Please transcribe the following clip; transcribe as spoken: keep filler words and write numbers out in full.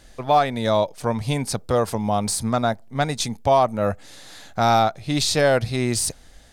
Vainio from Hintsa Performance, man- managing partner. Uh, he shared his